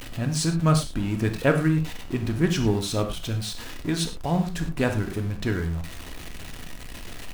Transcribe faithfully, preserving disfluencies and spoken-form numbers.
Hence it must be that every individual substance is altogether immaterial.